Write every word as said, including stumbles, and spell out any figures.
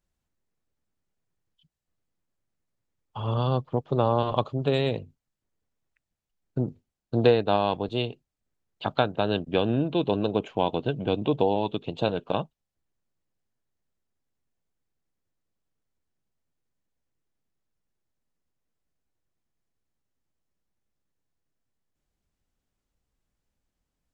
아, 그렇구나. 아, 근데, 근- 근데 나 뭐지? 약간 나는 면도 넣는 거 좋아하거든? 면도 넣어도 괜찮을까?